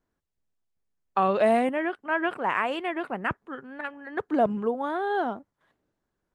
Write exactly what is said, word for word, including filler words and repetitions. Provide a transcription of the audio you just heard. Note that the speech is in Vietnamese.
Ờ ê, nó rất nó rất là ấy, nó rất là nắp nó, nó núp lùm luôn á.